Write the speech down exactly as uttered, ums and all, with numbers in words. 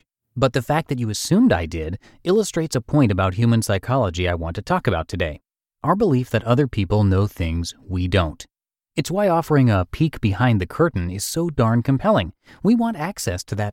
But the fact that you assumed I did illustrates a point about human psychology I want to talk about today. Our belief that other people know things we don't. It's why offering a peek behind the curtain is so darn compelling. We want access to that